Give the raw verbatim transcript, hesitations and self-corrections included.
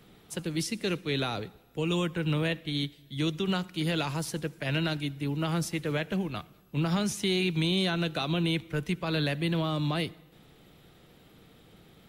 සත විසිකරපු වෙලාවේ පොළොවට නොවැටි යොදුනක් ඉහළ අහසට පැනනගිද්දි උන්වහන්සේට වැටහුණා. උන්වහන්සේ මේ යන ගමනේ ප්‍රතිඵල ලැබෙනවා මයි.